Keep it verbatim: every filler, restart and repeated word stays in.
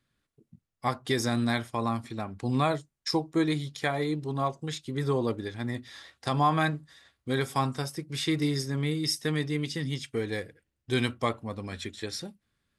Akgezenler falan filan. Bunlar çok böyle hikayeyi bunaltmış gibi de olabilir. Hani tamamen böyle fantastik bir şey de izlemeyi istemediğim için hiç böyle dönüp bakmadım açıkçası.